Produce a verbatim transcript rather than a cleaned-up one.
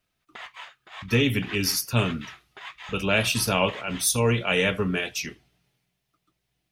David is stunned, but lashes out I'm sorry I ever met you.